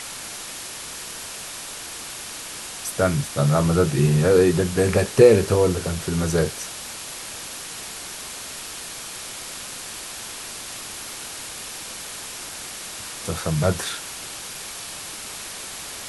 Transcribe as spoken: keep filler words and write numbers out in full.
استنى استنى، لا مزاد ايه ده, ده, ده التالت هو اللي كان في المزاد. منتخب بدر.